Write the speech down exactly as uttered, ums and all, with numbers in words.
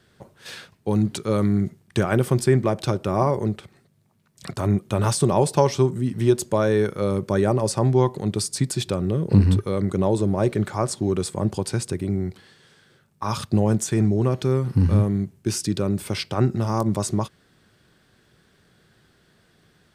Und ähm, der eine von zehn bleibt halt da und dann, dann hast du einen Austausch, so wie, wie jetzt bei, äh, bei Jan aus Hamburg und das zieht sich dann. Ne? Und mhm. ähm, genauso Mike in Karlsruhe, das war ein Prozess, der ging acht, neun, zehn Monate, mhm. ähm, bis die dann verstanden haben, was macht